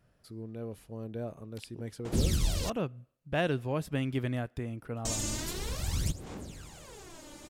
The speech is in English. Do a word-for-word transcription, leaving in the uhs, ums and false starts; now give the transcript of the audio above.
So we'll never find out unless he makes a return. A lot of bad advice being given out there in Cronulla.